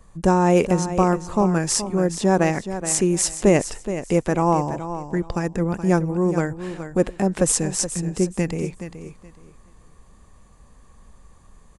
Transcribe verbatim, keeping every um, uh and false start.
Die as Bar Comus, your Jeddak, sees fit, if at all, replied the young ruler, with emphasis and dignity.